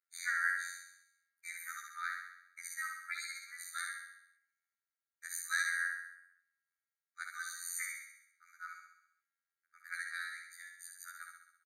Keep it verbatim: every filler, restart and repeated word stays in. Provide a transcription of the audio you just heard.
church in Philippi is still reading this letter. This letter, like let's just say, I'm, I'm, I'm kind of adding to it since I'm